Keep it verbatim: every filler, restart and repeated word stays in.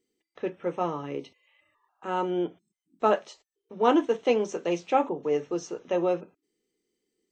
could provide. Um, but one of the things that they struggled with was that there were